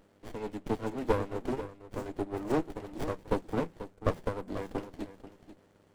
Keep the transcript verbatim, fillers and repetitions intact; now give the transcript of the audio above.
সঙ্গে যুক্ত থাকুন। যারা নতুন তাদেরকে বলবো সবসময় সাবস্ক্রাইব করে পাশে থাকা বেল আইকনটি